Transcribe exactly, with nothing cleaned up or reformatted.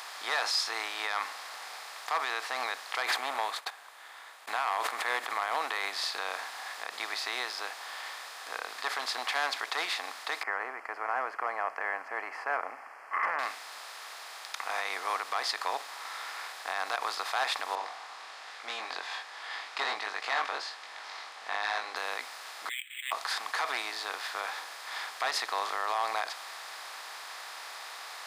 Yes, the um, probably the thing that strikes me most now compared to my own days uh, at U B C is the uh, difference in transportation, particularly because when I was going out there in thirty-seven, I rode a bicycle, and that was the fashionable means of getting to the campus, and uh, great and coveys of uh, bicycles were along that